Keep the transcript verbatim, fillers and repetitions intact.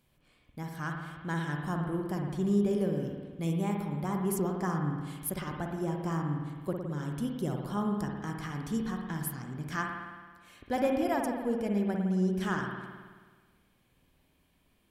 นะคะมาหาความรู้กันที่นี่ได้เลยในแง่ของด้านวิศวกรรมสถาปัตยกรรมกฎหมายที่เกี่ยวข้องกับอาคารที่พักอาศัยนะคะประเด็นที่เราจะคุยกันในวันนี้ค่ะ